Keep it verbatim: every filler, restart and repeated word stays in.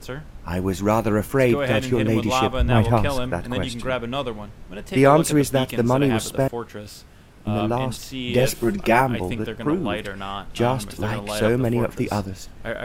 Sir? I was rather afraid that your ladyship might ask that question. And then you can grab another one. The answer is that the money was spent in the last desperate gamble that proved, just like so many of the others.